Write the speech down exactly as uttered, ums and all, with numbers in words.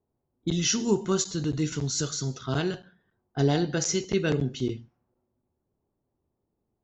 Il joue au poste de défenseur central à l'Albacete Balompié.